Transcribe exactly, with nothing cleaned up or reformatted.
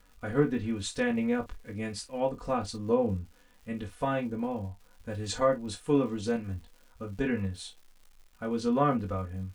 I heard that he was standing up against all the class alone and defying them all, that his heart was full of resentment, of bitterness. I was alarmed about him.